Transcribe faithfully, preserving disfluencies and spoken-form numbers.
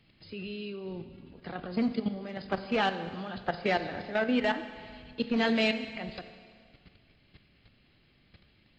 sigui que representi un moment especial, molt especial de la seva vida, i finalment que ens